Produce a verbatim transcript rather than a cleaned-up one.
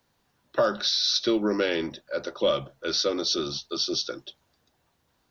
Parkes still remained at the club as Souness's assistant.